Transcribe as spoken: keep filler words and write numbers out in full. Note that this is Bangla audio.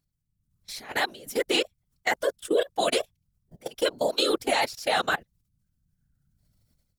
সারা মেঝেতে এত চুল পড়ে দেখে বমি উঠে আসছে আমার।